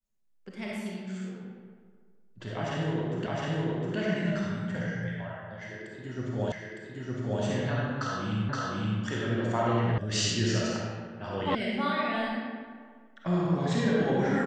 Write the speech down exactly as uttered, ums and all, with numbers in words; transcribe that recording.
不太清楚。对，二千六，对，二千六，就但是您的口音确实是北方人，但是就是就是广西人他们口音口音配合这个发音这种有喜剧色彩，然后也。北方人，啊，广西人，我不是